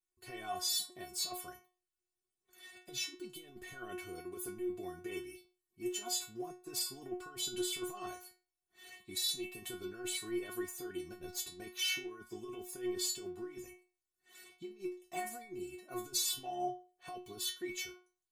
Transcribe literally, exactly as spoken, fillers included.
chaos, and suffering. As you begin parenthood with a newborn baby, you just want this little person to survive. You sneak into the nursery every thirty minutes to make sure the little thing is still breathing. You meet every need of this small, helpless creature,